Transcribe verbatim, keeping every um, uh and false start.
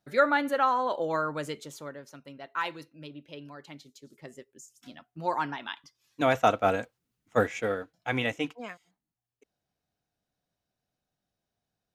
of your minds at all? Or was it just sort of something that I was maybe paying more attention to because it was, you know, more on my mind? No, I thought about it for sure. I mean, I think Yeah.